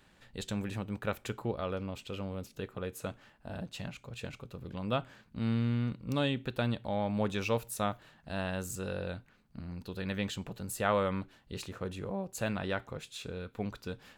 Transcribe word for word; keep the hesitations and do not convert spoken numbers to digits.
Jeszcze mówiliśmy o tym Krawczyku, ale no szczerze mówiąc w tej kolejce e, ciężko, ciężko to wygląda. Mm, no i pytanie o młodzieżowca e, z tutaj największym potencjałem, jeśli chodzi o cenę, jakość, punkty,